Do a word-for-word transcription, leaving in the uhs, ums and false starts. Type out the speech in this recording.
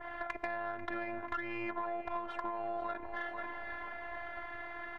And doing pre-roll, post-roll, and